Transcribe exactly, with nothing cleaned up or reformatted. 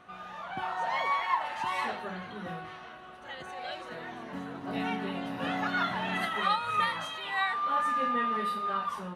Except for, you know, Tennessee Loser. Yeah, all next year. Lots of good memories from Knoxville.